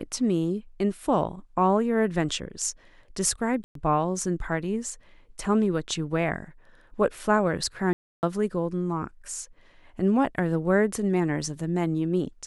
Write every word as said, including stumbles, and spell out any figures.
to me in full all your adventures. Describe balls and parties. Tell me what you wear, what flowers crown your lovely golden locks, and what are the words and manners of the men you meet.